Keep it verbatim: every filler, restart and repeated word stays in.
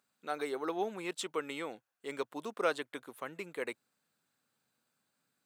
நாங்க எவ்வளவோ முயற்சி பண்ணியும் எங்க புது ப்ராஜெக்ட்டுக்கு ஃபண்டிங் கிடை